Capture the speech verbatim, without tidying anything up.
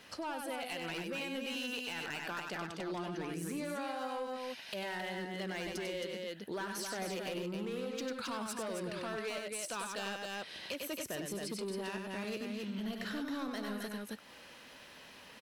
closet and my vanity, and I got down to laundry zero, and then I did last Friday a major Costco and Target stock up. It's expensive to do that, right? And I come home and I was like, I was like,